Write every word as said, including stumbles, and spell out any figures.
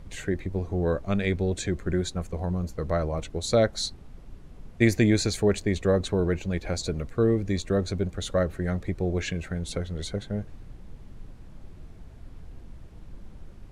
treat people who are unable to produce enough of the hormones of their biological sex. These are the uses for which these drugs were originally tested and approved. These drugs have been prescribed for young people wishing to transition their sex.